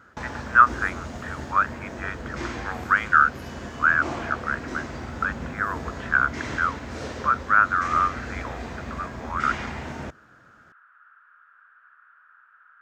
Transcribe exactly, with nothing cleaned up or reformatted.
It's nothing to what he did to poor Raynard, laughed Sir Bridgman. A dear old chap, you know, but rather of the old blue water.